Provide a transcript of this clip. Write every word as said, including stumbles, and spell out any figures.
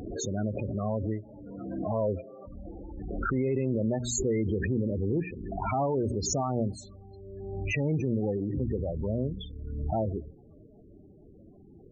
So nanotechnology of creating the next stage of human evolution. How is the science changing the way we think of our brains? How is it